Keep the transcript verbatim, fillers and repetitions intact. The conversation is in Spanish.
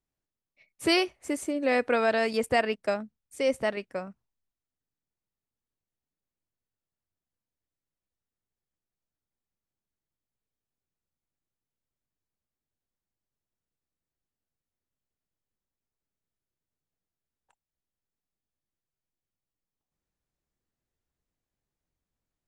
Sí, sí, sí, lo he probado y está rico. Sí, está rico.